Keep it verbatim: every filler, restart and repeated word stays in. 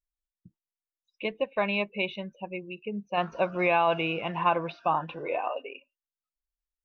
Schizophrenia patients have a weakened sense of reality and how to respond to reality.